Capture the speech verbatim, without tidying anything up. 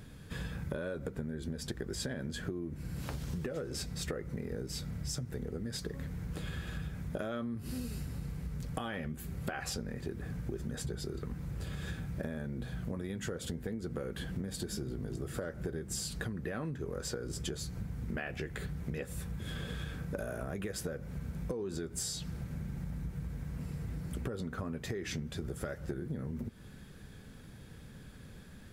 Uh, but then there's Mystic of the Sands, who does strike me as something of a mystic. Um, I am fascinated with mysticism. And one of the interesting things about mysticism is the fact that it's come down to us as just magic, myth. Uh, I guess that owes its present connotation to the fact that, you know,